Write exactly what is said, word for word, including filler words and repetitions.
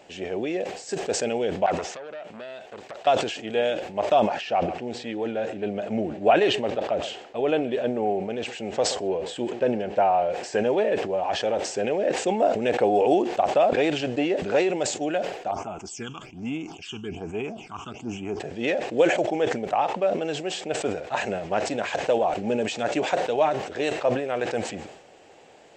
جهوية. ست سنوات بعد الثورة ما ارتقاتش إلى مطامح الشعب التونسي ولا إلى المأمول. وعليش ما ارتقاتش؟ أولا لأنه ماناش باش نفسخوا سوء تنمية متاع سنوات وعشرات السنوات، ثم هناك وعود تعطات غير جدية غير مسؤولة تعطات السابق للشباب هذايا، تعطات للجهات هذيا، والحكومات المتعاقبة ما نجمش تنفذها. احنا ما عطينا حتى وعد وما باش نعطيو حتى وعد غير قابلين على تنفيذه.